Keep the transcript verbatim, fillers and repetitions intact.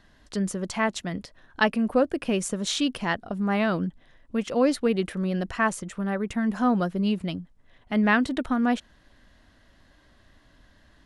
of attachment, I can quote the case of a she-cat of my own, which always waited for me in the passage when I returned home of an evening, and mounted upon my